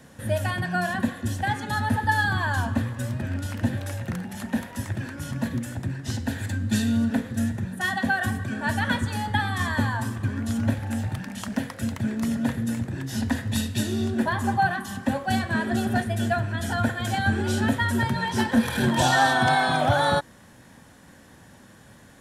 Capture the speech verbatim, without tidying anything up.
セカンドコーラス北島正人。サードコーラス高橋優太。ファーストコーラス横山あずみ、そしてにど反射を花でお送りしました。最後まで